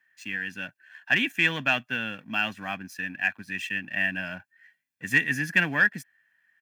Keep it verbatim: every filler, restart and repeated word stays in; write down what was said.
here is, uh, how do you feel about the Miles Robinson acquisition? And uh, is it is this going to work?